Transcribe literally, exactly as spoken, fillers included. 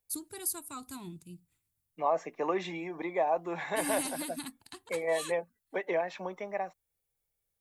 super a sua falta ontem. Nossa, que elogio, obrigado. É, né? Eu acho muito engraçado.